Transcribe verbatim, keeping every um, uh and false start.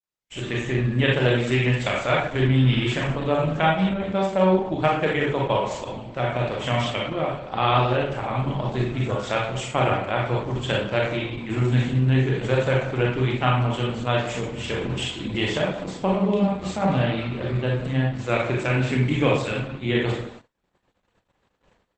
przy tych, tych nietelewizyjnych czasach wymienili się podarunkami, no i dostał kucharkę wielkopolską. Taka to książka była, ale tam o tych bigosach, o szparagach, o kurczętach i, i różnych innych rzeczach, które tu i tam możemy znaleźć w opisie uczty i Wiesia, to sporo było napisane i ewidentnie zachwycali się bigosem i jego